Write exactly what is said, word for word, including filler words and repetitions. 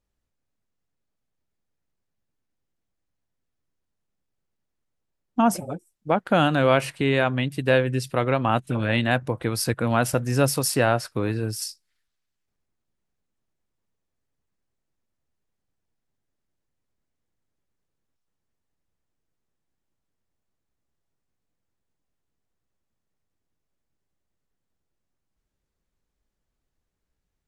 Nossa, ba- bacana. Eu acho que a mente deve desprogramar também, né? Porque você começa a desassociar as coisas.